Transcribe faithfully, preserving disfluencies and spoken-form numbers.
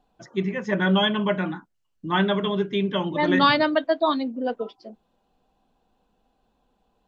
কি ঠিক আছে না নয় নাম্বারটা না নয় নাম্বারটার মধ্যে তিনটা অঙ্ক তাহলে নয় নাম্বারটা তো অনেকগুলো কোশ্চেন